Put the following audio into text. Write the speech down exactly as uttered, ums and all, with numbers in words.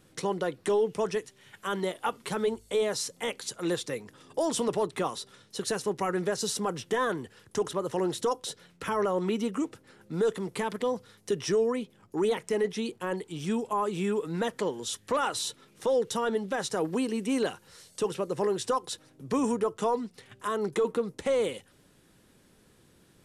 Klondike Gold Project and their upcoming A S X listing. Also on the podcast, successful private investor Smudge Dan talks about the following stocks: Parallel Media Group, Mercom Capital, Tajori, React Energy and U R U Metals. Plus, full-time investor Wheelie Dealer talks about the following stocks: Boohoo dot com and Gocompare.